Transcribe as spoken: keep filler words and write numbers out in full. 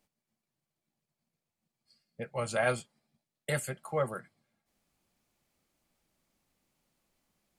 It was as if it quivered.